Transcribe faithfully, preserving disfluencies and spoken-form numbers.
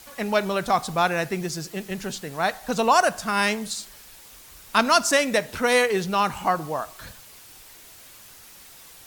and what Miller talks about it, I think this is in- interesting, right? Because a lot of times, I'm not saying that prayer is not hard work.